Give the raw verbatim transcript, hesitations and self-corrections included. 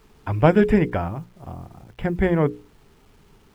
안 받을 테니까 어, 캠페인어